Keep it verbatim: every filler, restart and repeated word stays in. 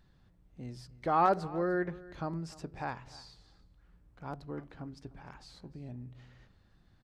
is God's word comes to pass. God's word comes to pass. We'll be in